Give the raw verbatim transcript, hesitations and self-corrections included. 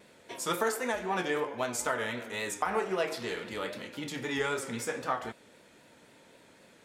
So the first thing that you want to do when starting is find what you like to do. Do you like to make YouTube videos? Can you sit and talk to